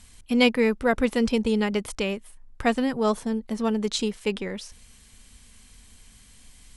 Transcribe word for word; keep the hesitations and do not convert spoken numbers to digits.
In a group representing the United States, President Wilson is one of the chief figures.